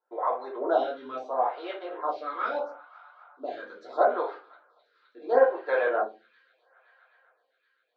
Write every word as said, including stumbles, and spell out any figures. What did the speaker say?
يعوضونها بمساحيق الحشرات. ما هذا التخلف؟ لا بد لنا